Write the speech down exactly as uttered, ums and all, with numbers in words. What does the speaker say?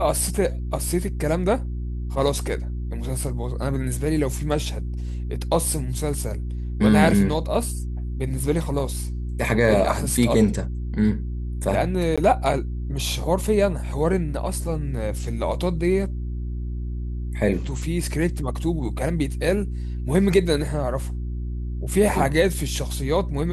قصيت قصيت الكلام ده، خلاص كده المسلسل باظ. انا بالنسبه لي لو في مشهد اتقص من المسلسل وانا عارف ان هو امم اتقص، بالنسبه لي خلاص دي حاجة الاحداث فيك اتقطعت. انت. امم فاهم. لان لا، مش حوار فيا انا، حوار ان اصلا في اللقطات ديت حلو. وفي سكريبت مكتوب وكلام بيتقال مهم جدا ان احنا نعرفه، وفي حاجات في الشخصيات مهمه